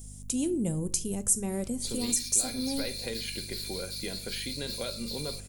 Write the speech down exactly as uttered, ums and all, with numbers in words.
Do you know T X Meredith? So he liest lange zwei Teilstücke vor, die an verschiedenen Orten unabhängig